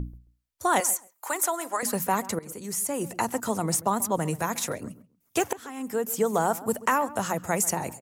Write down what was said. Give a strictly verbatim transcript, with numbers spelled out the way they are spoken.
Plus, Quince only works with factories that use safe, ethical, and responsible manufacturing. Get the high-end goods you'll love without the high price tag